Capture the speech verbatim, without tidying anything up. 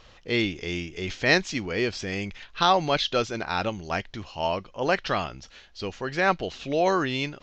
A, a, a fancy way of saying how much does an atom like to hog electrons. So for example, fluorine